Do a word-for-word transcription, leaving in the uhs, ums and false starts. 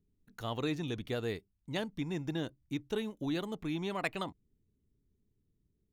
കവറേജും ലഭിക്കാതെ ഞാൻ പിന്നെന്തിന് ഇത്രയും ഉയർന്ന പ്രീമിയം അടയ്ക്കണം?